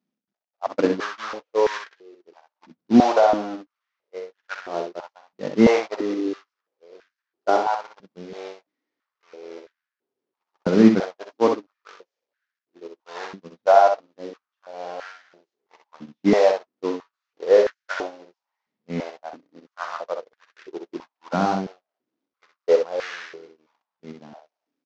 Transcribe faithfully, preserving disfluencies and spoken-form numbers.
aprender mucho de la cultura, eh, bastante alegre, eh, estar, eh, eh, de diferentes formas, le pueden encontrar muchas conciertos, fiestas, eh, también está la parte cultural, el tema de, de la